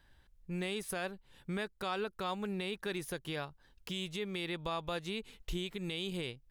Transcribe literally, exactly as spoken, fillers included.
नेईं सर, में कल्ल कम्म नेईं करी सकेआ की जे मेरे बाबा जी ठीक नेईं हे।